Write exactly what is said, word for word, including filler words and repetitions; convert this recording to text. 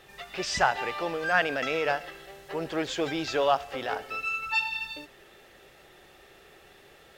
che s'apre come un'anima nera contro il suo viso affilato.